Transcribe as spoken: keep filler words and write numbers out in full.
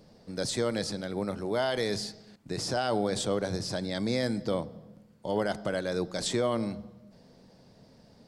Inundaciones en algunos lugares, desagües, obras de saneamiento, obras para la educación.